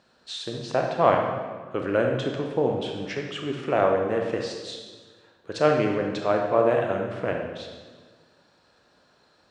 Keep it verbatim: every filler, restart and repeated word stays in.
Since that time, have learned to perform some tricks with flour in their fists, but only when tied by their own friends.